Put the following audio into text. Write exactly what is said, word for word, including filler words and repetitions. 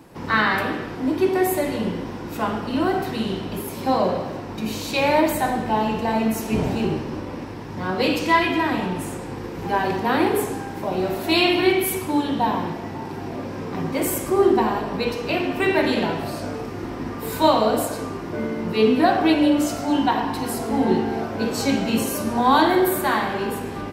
I, Nikita Sarin from Year three is here to share some guidelines with you. Now which guidelines? Guidelines for your favorite school bag. And this school bag which everybody loves. First, when you are bringing school bag to school, it should be small in size